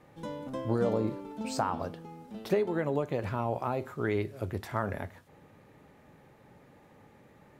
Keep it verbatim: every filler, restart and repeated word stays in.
really solid. Today we're going to look at how I create a guitar neck.